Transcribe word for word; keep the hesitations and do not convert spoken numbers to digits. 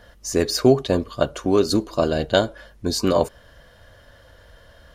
Selbst Hochtemperatur-Supraleiter müssen auf